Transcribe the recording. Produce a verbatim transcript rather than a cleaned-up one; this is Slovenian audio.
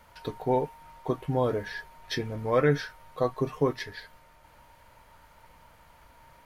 tako, kot moreš, če ne moreš, kakor hočeš.